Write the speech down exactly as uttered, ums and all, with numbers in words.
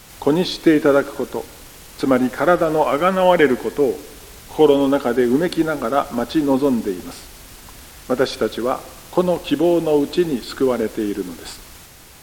子にしていただくこと、つまり体のあがなわれることを心の中でうめきながら待ち望んでいます。私たちはこの希望のうちに救われているのです。